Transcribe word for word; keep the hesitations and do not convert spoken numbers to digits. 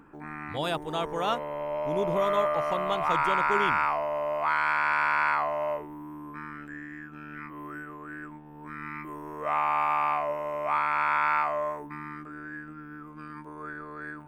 মই আপোনাৰ পৰা কোনো ধৰণৰ অসন্মান সহ্য নকৰিম।